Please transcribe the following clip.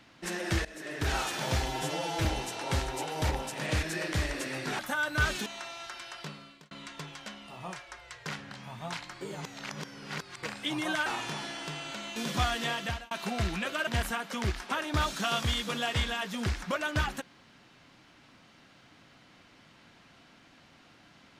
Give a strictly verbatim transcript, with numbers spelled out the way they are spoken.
Inilah rupanya dadaku, negaranya satu, harimau kami berlari laju, belang nak